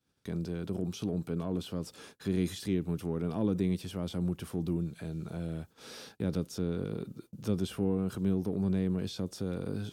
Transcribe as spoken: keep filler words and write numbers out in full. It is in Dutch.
En de, de rompslomp en alles wat geregistreerd moet worden. En alle dingetjes waar ze aan moeten voldoen. En uh, ja, dat, uh, dat is voor een gemiddelde ondernemer is dat uh,